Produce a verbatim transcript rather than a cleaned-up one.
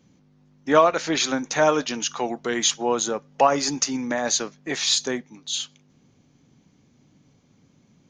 The artificial intelligence codebase was a Byzantine mess of if statements.